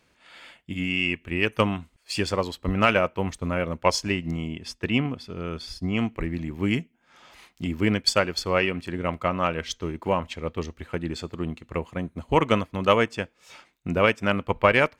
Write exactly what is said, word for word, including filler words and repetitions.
И при этом все сразу вспоминали о том, что, наверное, последний стрим с, с ним провели вы. И вы написали в своем телеграм-канале, что и к вам вчера тоже приходили сотрудники правоохранительных органов. Но давайте, давайте, наверное, по порядку.